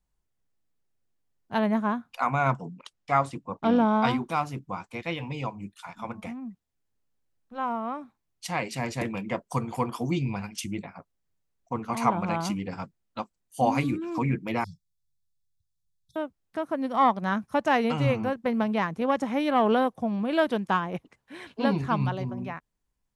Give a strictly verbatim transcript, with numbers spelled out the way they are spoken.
อะไรนะคะอาม่าผมเก้าสิบกว่าปีอ๋อเหรออายุเก้าสิบกว่าแกก็ยังไม่ยอมหยุดขายอืข้าวมันไก่มเหรอใช่ใช่ใช่เหมือนกับคนคนเขาวิ่งมาทั้งชีวิตนะครับคนเขาอ๋อเหรอคะทำมาทั้งชีวิตนะครับแล้วพออืให้หยุดมเขาหยุดไม่ได้ก็ก็คนนึกออกนะเข้าใจจอืมริงๆก็เป็นบางอย่างที่ว่าจะให้เราเลิกคงไม่เลิกจนตาย อื เลิกทำอะไรมอืมอืมบางอย่าง